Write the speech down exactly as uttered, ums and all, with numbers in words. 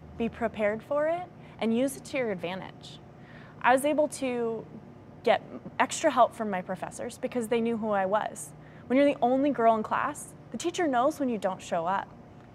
Be prepared for it and use it to your advantage. I was able to get extra help from my professors because they knew who I was. When you're the only girl in class, the teacher knows when you don't show up.